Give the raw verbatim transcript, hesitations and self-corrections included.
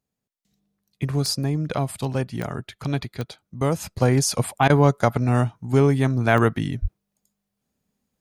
It was named after Ledyard, Connecticut, birthplace of Iowa Governor William Larrabee.